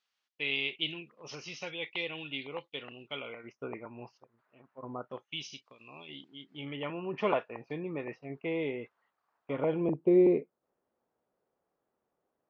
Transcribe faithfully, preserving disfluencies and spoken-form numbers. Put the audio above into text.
Eh, y nun- o sea, sí sabía que era un libro, pero nunca lo había visto, digamos, en, en formato físico, ¿no? Y, y- y me llamó mucho la atención y me decían que, que realmente